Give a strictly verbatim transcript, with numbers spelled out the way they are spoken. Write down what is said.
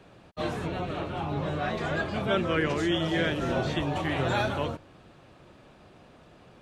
任何有意愿与兴趣的人都。